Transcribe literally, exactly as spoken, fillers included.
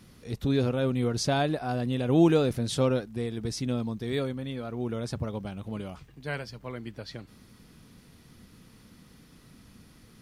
Estudios de Radio Universal, a Daniel Arbulo, defensor del vecino de Montevideo. Bienvenido, Arbulo, gracias por acompañarnos. ¿Cómo le va? Muchas gracias por la invitación.